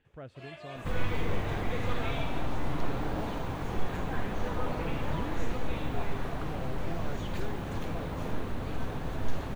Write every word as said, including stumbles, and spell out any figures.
Precedence on